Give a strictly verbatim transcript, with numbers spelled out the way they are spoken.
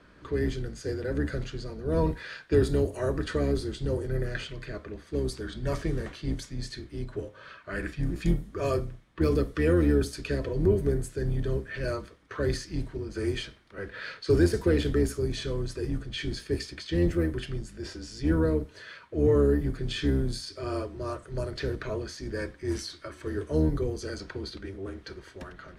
equation and say that every country is on their own. There's no arbitrage, there's no international capital flows, there's nothing that keeps these two equal. All right, if you if you uh, build up barriers to capital movements, then you don't have price equalization, right? So this equation basically shows that you can choose fixed exchange rate, which means this is zero, or you can choose uh, mon monetary policy that is uh, for your own goals as opposed to being linked to the foreign country.